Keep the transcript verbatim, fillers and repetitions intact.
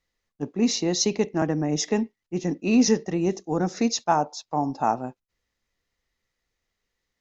De plysje siket nei de minsken dy't in izertried oer in fytspaad spand hawwe.